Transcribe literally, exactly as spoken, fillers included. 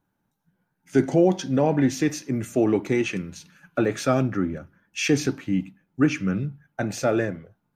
The court normally sits in four locations: Alexandria, Chesapeake, Richmond, and Salem.